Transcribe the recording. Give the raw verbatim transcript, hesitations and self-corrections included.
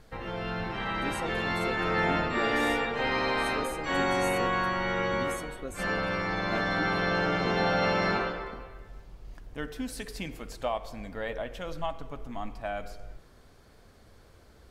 deux cent trente-sept rue Blas, soixante-dix-sept huit cent soixante à Coupe. There are two sixteen-foot stops in the grade. I chose not to put them on tabs.